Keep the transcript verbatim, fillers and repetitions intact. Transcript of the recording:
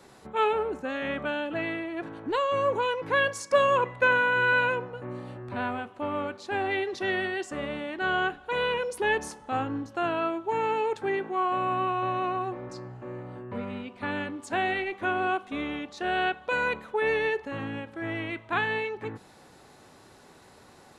Oh, they believe no one can stop them. Power for change is in our hands. Let's fund the world we want. We can take our future back with every bank.